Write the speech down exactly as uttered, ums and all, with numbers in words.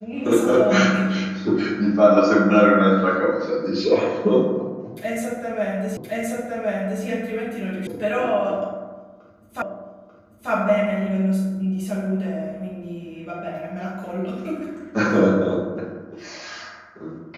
Mi fanno sembrare un'altra cosa, diciamo. Esattamente, esattamente, sì, altrimenti non riesco. Però fa, fa bene a livello di salute, quindi va bene, me la collo.